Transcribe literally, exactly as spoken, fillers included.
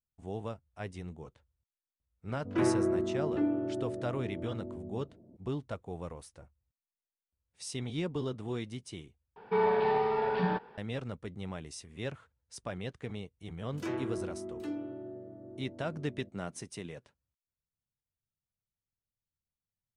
Вова – один год. Надпись означала, что второй ребенок в год был такого роста. В семье было двое детей. Намеренно поднимались вверх с пометками имен и возрастов. И так до пятнадцати лет.